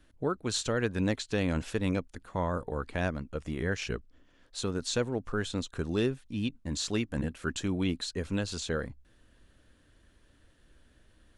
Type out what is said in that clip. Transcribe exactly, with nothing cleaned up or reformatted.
Work was started the next day on fitting up the car or cabin of the airship so that several persons could live, eat, and sleep in it for two weeks if necessary.